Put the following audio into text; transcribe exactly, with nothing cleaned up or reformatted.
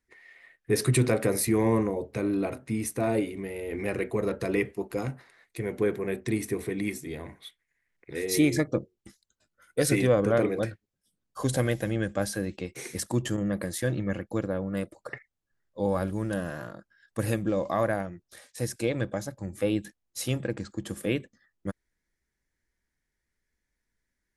escucho tal canción o tal artista y me, me recuerda tal época que me puede poner triste o feliz, digamos. Sí, Eh, exacto. Eso te iba a sí, hablar igual. totalmente. Justamente a mí me pasa de que escucho una canción y me recuerda a una época o alguna, por ejemplo, ahora, ¿sabes qué? Me pasa con Fade. Siempre que escucho Fade,